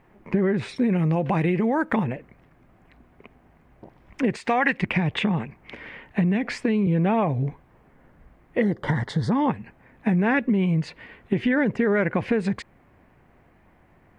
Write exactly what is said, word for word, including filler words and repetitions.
there was, you know, nobody to work on it. It started to catch on. And next thing you know, it catches on. And that means if you're in theoretical physics,